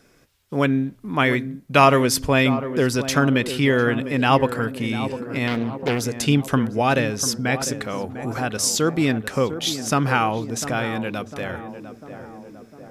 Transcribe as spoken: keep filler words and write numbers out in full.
When my when daughter was playing, daughter was there was a tournament here in, in Albuquerque, Albuquerque, and there was a team from Juarez, Mexico, who had a Serbian coach. Somehow this guy ended up there.